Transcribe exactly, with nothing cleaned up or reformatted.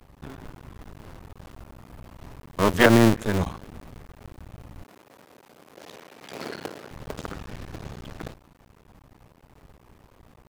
Ovviamente no.